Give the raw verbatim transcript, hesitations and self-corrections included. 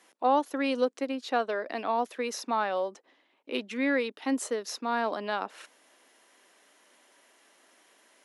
All three looked at each other, and all three smiled, a dreary, pensive smile enough.